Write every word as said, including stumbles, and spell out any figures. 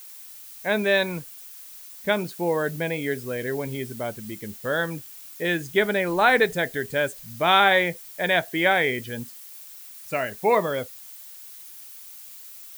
and then comes forward many years later when he is about to be confirmed, is given a lie detector test by an F B I agent. Sorry, former F B I